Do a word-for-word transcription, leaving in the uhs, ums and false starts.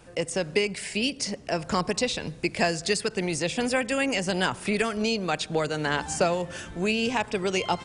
It's a big feat of competition because just what the musicians are doing is enough. You don't need much more than that. So we have to really up